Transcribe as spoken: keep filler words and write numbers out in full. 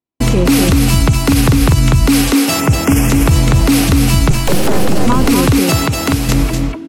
Market.